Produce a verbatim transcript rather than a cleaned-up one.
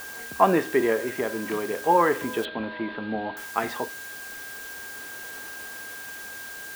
on this video if you have enjoyed it, or if you just want to see some more ice hockey